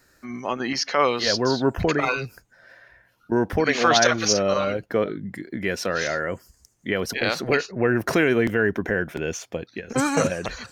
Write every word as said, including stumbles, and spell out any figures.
on the East Coast. Yeah, we're reporting. Uh, we're reporting first live. Uh, go, g- yeah, sorry, Iro. Yeah, we're, yeah. We're, we're clearly very prepared for this, but yes, go ahead.